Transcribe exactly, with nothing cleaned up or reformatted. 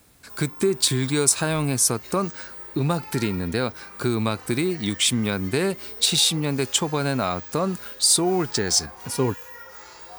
그때 즐겨 사용했었던 음악들이 있는데요. 그 음악들이 육십 년대, 칠십 년대 초반에 나왔던 소울 재즈. 소울.